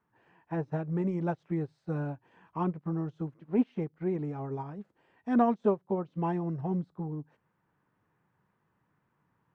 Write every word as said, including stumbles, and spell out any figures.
has had many illustrious uh, entrepreneurs who've reshaped really our life. And also, of course, my own homeschool